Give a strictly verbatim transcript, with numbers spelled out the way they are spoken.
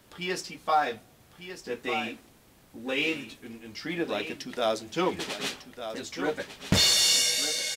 P S T five that they lathed and, and treated like a two thousand two. It's terrific.